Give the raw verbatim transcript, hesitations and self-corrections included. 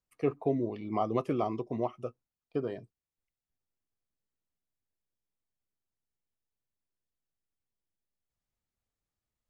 تفكيركم والمعلومات اللي عندكم واحدة كده يعني.